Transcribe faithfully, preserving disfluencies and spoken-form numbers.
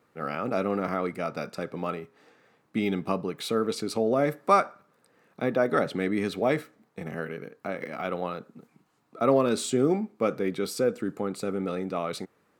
around. I don't know how he got that type of money being in public service his whole life, but I digress. Maybe his wife inherited it. I, I don't want to I don't want to assume, but they just said three point seven million dollars.